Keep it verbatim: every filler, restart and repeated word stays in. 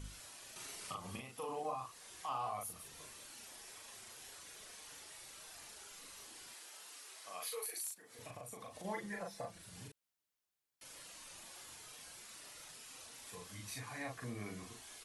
あのメトロはああすいませんああそうですあそうかこう言い出したんですね。そういち早く